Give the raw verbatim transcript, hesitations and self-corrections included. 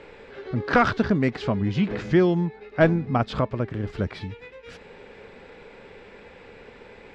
Een krachtige mix van muziek, film en maatschappelijke reflectie.